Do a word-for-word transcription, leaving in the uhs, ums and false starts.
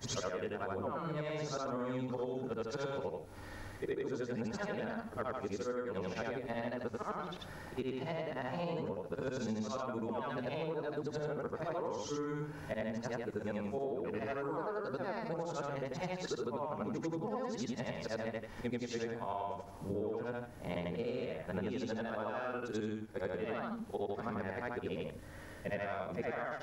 started at one called the Turtle. It was an antenna, partly circular shape, and at the front it had a handle. The person inside would wind the handle that would turn a propeller or screw and tap the thing forward. It had a rudder at the back and also had tanks at the bottom, which would boil these tanks had a mixture of water and air, and the reason that allowed it to go down or come back again. And now,